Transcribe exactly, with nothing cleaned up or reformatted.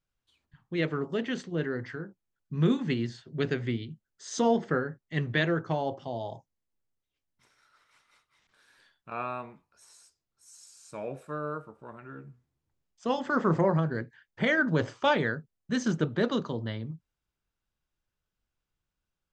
We have religious literature, movies with a V, sulfur, and Better Call Paul. Um, s- sulfur for four hundred. Sulfur for four hundred. Paired with fire, this is the biblical name,